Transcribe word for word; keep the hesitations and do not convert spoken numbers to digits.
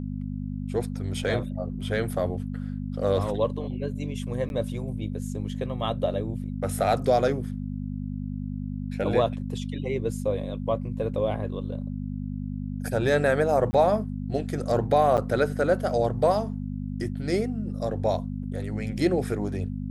شفت؟ مش ف- هينفع، مش هينفع بفكر. ما خلاص. هو برضه الناس دي مش مهمة في يوفي، بس المشكلة انهم عدوا على يوفي. بس عدوا على يوفي. هو خلينا التشكيل ايه بس؟ يعني أربعة اتنين تلاتة واحد ولا؟ خلينا نعملها أربعة، ممكن أربعة تلاتة تلاتة أو أربعة اتنين أربعة، يعني وينجين وفرودين.